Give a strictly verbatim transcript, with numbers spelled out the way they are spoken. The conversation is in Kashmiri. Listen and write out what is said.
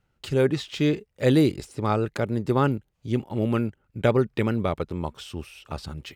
کھلٲڑِس چھِ ایلے استعمال کرنہٕ دِوان یِم عموٗمن ڈبل ٹِمَن باپتھ مخصوٗص آسان چھِ۔